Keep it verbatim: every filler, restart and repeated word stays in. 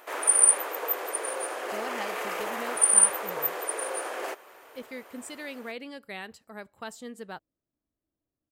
go ahead to givernote dot org. If you're considering writing a grant or have questions about